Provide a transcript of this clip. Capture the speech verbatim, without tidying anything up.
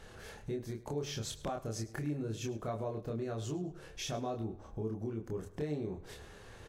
Entre coxas, patas e crinas de um cavalo também azul, chamado Orgulho Portenho,